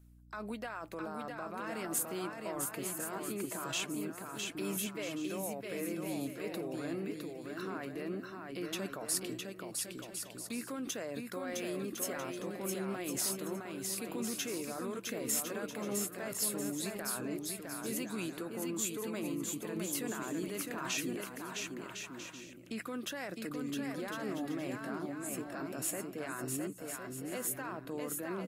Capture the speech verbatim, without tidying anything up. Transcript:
Ha guidato la guidato Bavarian State Orchestra in Kashmir, esibendo opere di Beethoven, Haydn e Tchaikovsky. Il concerto è iniziato con il maestro che conduceva l'orchestra con un pezzo musicale eseguito con strumenti tradizionali del Kashmir. Il concerto di Emiliano Meta, settantasette anni, è stato organizzato